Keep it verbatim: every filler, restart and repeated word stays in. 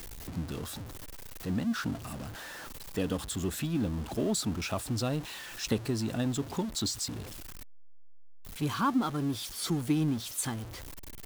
dürfen. Den Menschen aber, der doch zu so vielem und Großem geschaffen sei, stecke sie ein so kurzes Ziel. Wir haben aber nicht zu wenig Zeit.